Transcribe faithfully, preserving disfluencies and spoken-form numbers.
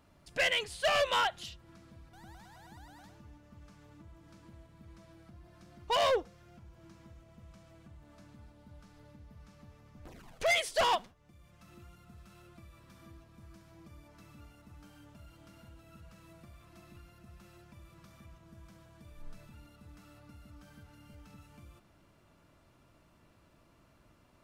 Spinning so much! Oh! Please stop!